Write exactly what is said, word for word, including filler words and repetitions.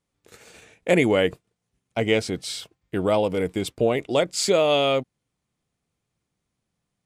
Anyway, I guess it's irrelevant at this point. Let's uh,